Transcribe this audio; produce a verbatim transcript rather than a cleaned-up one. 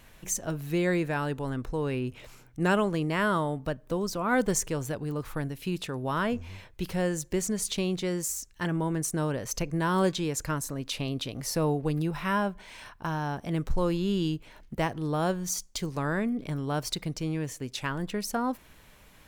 Makes a very valuable employee, not only now, but those are the skills that we look for in the future. Why? Mm-hmm. Because business changes at a moment's notice. Technology is constantly changing. So when you have uh, an employee that loves to learn and loves to continuously challenge yourself,